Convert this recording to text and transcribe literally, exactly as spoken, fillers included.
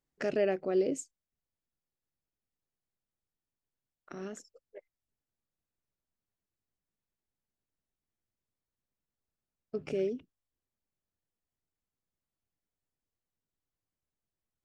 ¿Carrera cuál es? Ah, s- ok.